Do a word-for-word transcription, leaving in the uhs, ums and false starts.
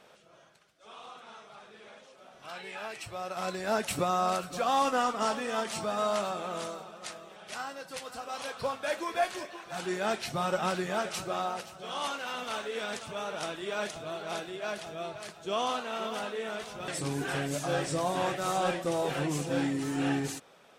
علی اکبر علی اکبر جانم علی اکبر دهنتو متبرک کن بگو بگو علی اکبر علی اکبر جانم علی اکبر علی اکبر علی اکبر جانم علی اکبر صوت اذانت داوودی